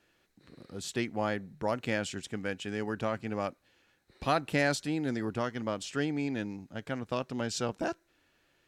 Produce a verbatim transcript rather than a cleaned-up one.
a statewide broadcasters convention. They were talking about podcasting and they were talking about streaming, and I kind of thought to myself, that